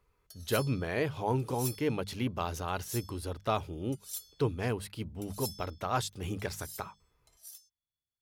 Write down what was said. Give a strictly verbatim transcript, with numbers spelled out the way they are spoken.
جب میں Hong Kong کے مچھلی بازار سے گزرتا ہوں تو میں اس کی بو کو برداشت نہیں کر سکتا۔